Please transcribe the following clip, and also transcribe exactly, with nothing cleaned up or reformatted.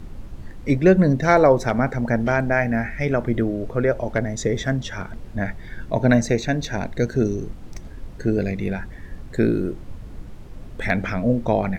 อีกเรื่องหนึ่งถ้าเราสามารถทำการบ้านได้นะให้เราไปดูเขาเรียก organization chart นะ organization chart ก็คือคืออะไรดีล่ะคือแผนผังองค์กร